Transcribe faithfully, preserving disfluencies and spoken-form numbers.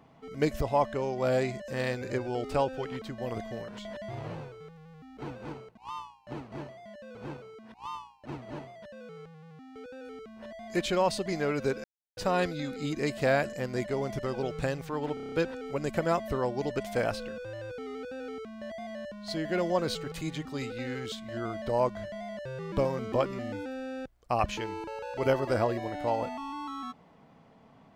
make the hawk go away, and it will teleport you to one of the corners. It should also be noted that every time you eat a cat and they go into their little pen for a little bit, when they come out, they're a little bit faster. So you're going to want to strategically use your dog bone button option, whatever the hell you want to call it.